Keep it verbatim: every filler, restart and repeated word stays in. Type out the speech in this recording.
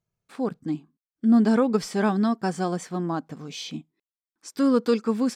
комфортной, но дорога все равно оказалась выматывающей. Стоило только высунуть